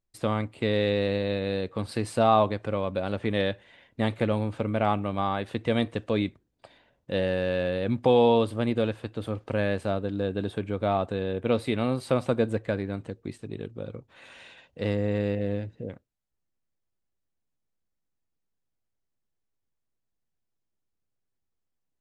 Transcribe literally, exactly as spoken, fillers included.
visto anche con Seisao, che però vabbè, alla fine neanche lo confermeranno, ma effettivamente poi eh, è un po' svanito l'effetto sorpresa delle, delle sue giocate, però sì, non sono stati azzeccati tanti acquisti, a dire il vero. E, sì.